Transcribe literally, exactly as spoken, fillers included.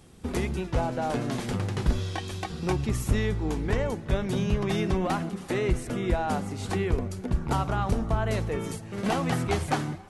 Fica em cada um, no que sigo meu caminho e no ar que fez que assistiu. Abra um parênteses, não esqueça.